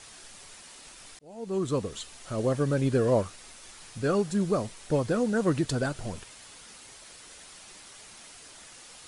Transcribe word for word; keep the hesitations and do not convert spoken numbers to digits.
All those others, however many there are, they'll do well, but they'll never get to that point.